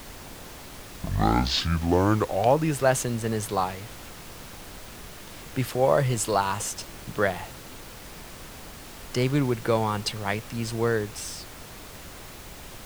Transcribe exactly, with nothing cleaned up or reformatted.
As he learned all these lessons in his life before his last breath, David would go on to write these words.